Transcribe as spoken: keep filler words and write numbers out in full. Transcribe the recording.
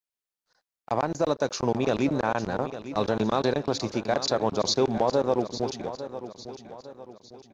Abans de la taxonomia linneana, els animals eren classificats segons el seu mode de locomoció.